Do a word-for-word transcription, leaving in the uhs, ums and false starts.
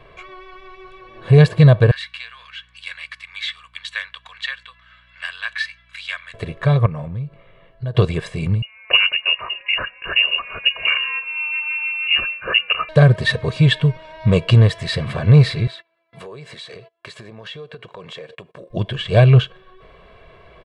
Χρειάστηκε να περάσει καιρός για να εκτιμήσει ο Ρουμπινστάιν το κοντσέρτο, να αλλάξει διαμετρικά γνώμη, να το διευθύνει. Στάρ της εποχής του, με εκείνες τις εμφανίσεις, βοήθησε και στη δημοσιότητα του κοντσέρτου που ούτως ή άλλως